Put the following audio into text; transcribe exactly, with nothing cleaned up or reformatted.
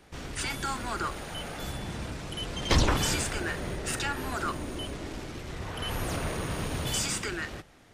戦闘モード。システムスキャンモード。システム